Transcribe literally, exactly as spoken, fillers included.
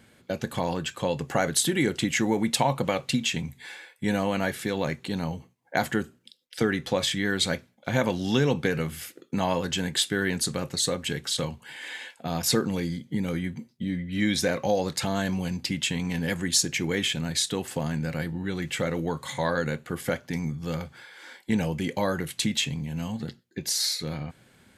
at the college called The Private Studio Teacher, where we talk about teaching, you know, and I feel like, you know, after thirty plus years, I, I have a little bit of knowledge and experience about the subject. So uh, certainly, you know, you, you use that all the time when teaching in every situation. I still find that I really try to work hard at perfecting the, you know, the art of teaching, you know, that it's, uh,